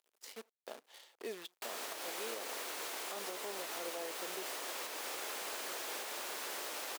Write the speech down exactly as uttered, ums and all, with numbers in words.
tippen utan att agera. Andra gången har det varit en lyft.